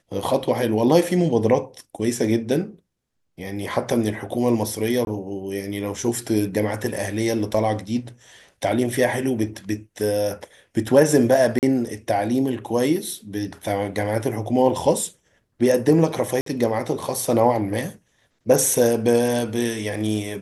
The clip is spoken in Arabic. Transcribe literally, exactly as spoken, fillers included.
خطوة حلوة والله، في مبادرات كويسة جدا يعني حتى من الحكومة المصرية. ويعني لو شفت الجامعات الأهلية اللي طالعة جديد، التعليم فيها حلو. بت بت بتوازن بقى بين التعليم الكويس بتاع جامعات الحكومة والخاص، بيقدم لك رفاهية الجامعات الخاصة نوعا ما، بس ب ب يعني